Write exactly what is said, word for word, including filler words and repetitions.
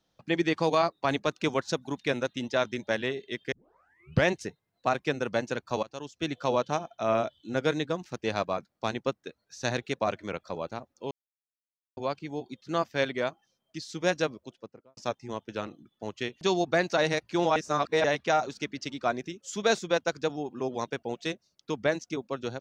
आपने भी देखा होगा पानीपत के व्हाट्सएप ग्रुप के अंदर तीन चार दिन पहले एक बेंच पार्क के अंदर बेंच रखा हुआ था और उस पे लिखा हुआ था नगर निगम फतेहाबाद, पानीपत शहर के पार्क में रखा हुआ था। और हुआ कि वो इतना फैल गया कि सुबह जब कुछ पत्रकार साथी वहां पे जान पहुंचे, जो वो बेंच आए हैं, क्यों आए, आए क्या उसके पीछे की कहानी थी, सुबह सुबह तक जब वो लोग वहां पे पहुंचे तो बेंच के ऊपर जो है